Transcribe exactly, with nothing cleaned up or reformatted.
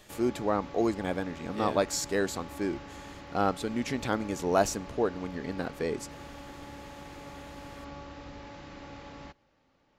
food to where I'm always going to have energy. I'm yeah. not like scarce on food. Um, so nutrient timing is less important when you're in that phase.